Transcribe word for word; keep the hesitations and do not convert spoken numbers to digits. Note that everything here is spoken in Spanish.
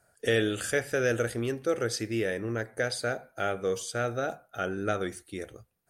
El jefe del regimiento residía en una casa adosada al lado izquierdo.